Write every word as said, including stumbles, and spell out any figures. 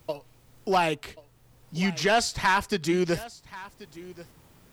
like you like, just have to do the. Just have to do the